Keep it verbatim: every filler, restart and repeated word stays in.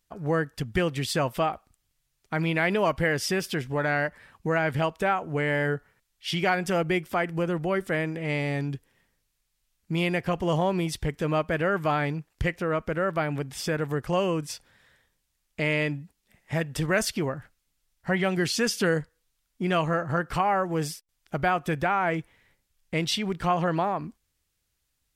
work to build yourself up. I mean, I know a pair of sisters where, I, where I've helped out where she got into a big fight with her boyfriend, and me and a couple of homies picked them up at Irvine, picked her up at Irvine with a set of her clothes, and had to rescue her. Her younger sister, you know, her, her car was about to die, and she would call her mom.